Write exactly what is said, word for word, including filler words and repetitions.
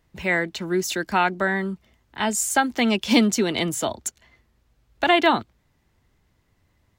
paired to Rooster Cogburn as something akin to an insult. But I don't.